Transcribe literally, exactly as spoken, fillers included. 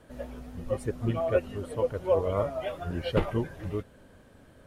dix-sept mille quatre cent quatre-vingt-un le Château d'Autun